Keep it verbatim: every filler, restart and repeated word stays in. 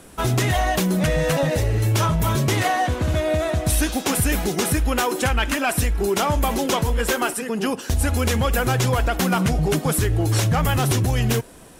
Siku kusiku, usiku na uchana kila siku. Naomba Mungu akuongeze masiku njoo. Siku ni moja najua atakula kuku huko siku. Kama na asubuhi ni